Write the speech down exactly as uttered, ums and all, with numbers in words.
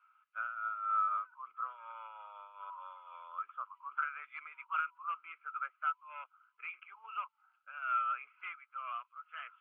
eh, contro, insomma, contro il regime di quarantuno bis, dove è stato rinchiuso eh, in seguito a un processo